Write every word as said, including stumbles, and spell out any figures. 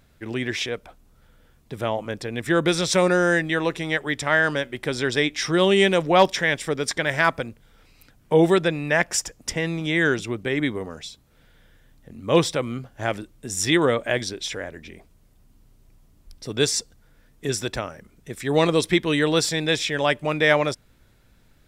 your leadership development. And if you're a business owner and you're looking at retirement, because there's eight trillion dollars of wealth transfer that's going to happen over the next ten years with baby boomers, and most of them have zero exit strategy. So this is the time. If you're one of those people, you're listening to this, you're like, one day I want to